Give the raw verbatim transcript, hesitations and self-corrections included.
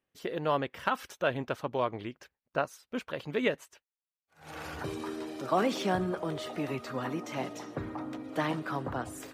Welche enorme Kraft dahinter verborgen liegt, das besprechen wir jetzt. Räuchern und Spiritualität. Dein Kompass